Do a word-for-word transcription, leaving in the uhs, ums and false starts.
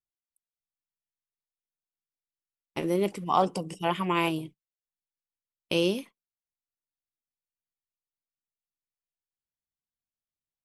الدنيا بتبقى ألطف بصراحة معايا. ايه.